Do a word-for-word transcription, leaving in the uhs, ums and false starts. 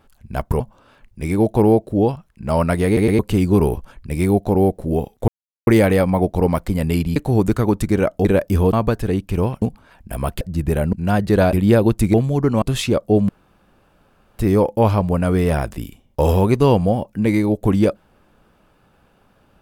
napo nĩ gĩgũkorwo kuo na ona gĩa kĩa igũrũ nĩ gĩgũkorwo kuo kũrĩ arĩa magũkorwo makinyanĩirie kũhũthĩka gũtigĩrĩra ũrĩa ihoto ambatĩra ikĩro na makĩnjithĩranu na njĩra iria gũtigĩrĩra mũndũ na watu cia ũmwe tĩo o hamwe na wĩyathi. Oho gĩthomo nĩ gĩgũkũria